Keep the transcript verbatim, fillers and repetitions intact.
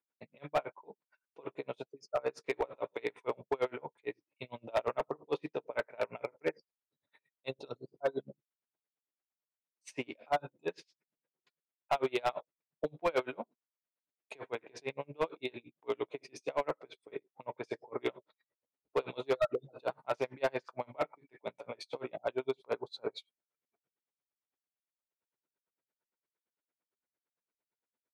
en barco, porque no sé si sabes que Guatapé fue un pueblo que inundaron a propósito para crear una represa. Entonces, hay- sí, antes había un pueblo que fue el que se inundó y el pueblo que existe ahora pues fue uno que se corrió. Podemos llevarlos allá, hacen viajes como en barco y te cuentan la historia, a ellos les puede gustar eso.